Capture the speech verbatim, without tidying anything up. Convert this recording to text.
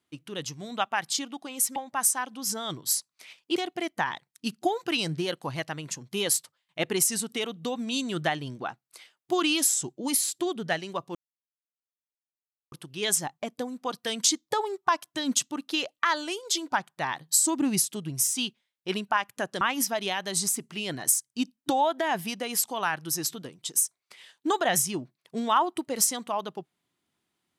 Leitura de mundo a partir do conhecimento com o passar dos anos. Interpretar e compreender corretamente um texto é preciso ter o domínio da língua. Por isso, o estudo da língua portuguesa é tão importante e tão impactante, porque, além de impactar sobre o estudo em si, ele impacta mais variadas disciplinas e toda a vida escolar dos estudantes. No Brasil, um alto percentual da população